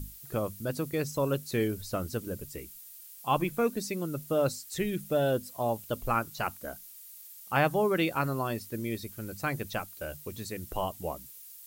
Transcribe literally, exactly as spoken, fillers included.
of Metal Gear Solid two Sons of Liberty. I'll be focusing on the first two thirds of the plant chapter. I have already analysed the music from the tanker chapter, which is in part one.